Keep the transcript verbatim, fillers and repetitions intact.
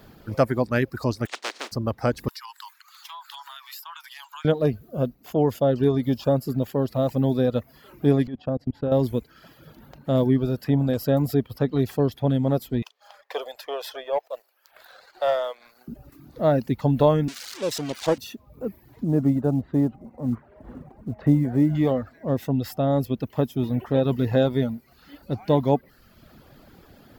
And have you got late because of the on the pitch, but job done? Job done. Uh, we started the game brilliantly. Had four or five really good chances in the first half. I know they had a really good chance themselves, but uh, we were the team in the ascendancy, particularly first twenty minutes. We could have been two or three up, and um, uh, they come down. Listen, the pitch, maybe you didn't see it on the T V or, or from the stands, but the pitch was incredibly heavy and it dug up.